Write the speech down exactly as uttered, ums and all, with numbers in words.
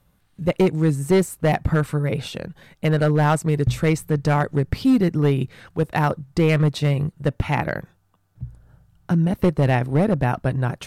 that it resists that perforation, and it allows me to trace the dart repeatedly without damaging the pattern. A method that I've read about but not